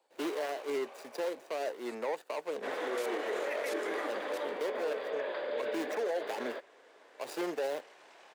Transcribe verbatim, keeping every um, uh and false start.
Det er et citat fra en norsk fagforeningsleder, og det er to år gammelt. Og siden da